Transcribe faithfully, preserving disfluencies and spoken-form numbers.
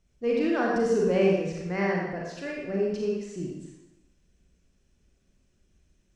They do not disobey his command, but straightway take seats.